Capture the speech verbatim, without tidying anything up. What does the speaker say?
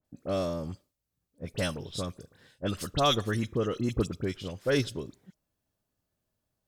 um, at Campbell or something. And the photographer, he put a, he put the pictures on Facebook.